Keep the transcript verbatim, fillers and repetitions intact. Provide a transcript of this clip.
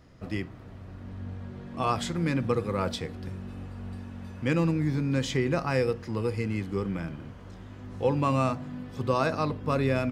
deyip aşır meni bir gıra çekti. Men onun yüzünde şeyle aygıtlılığı heniz görmändim. Ol maňa Hudaý alyp barýan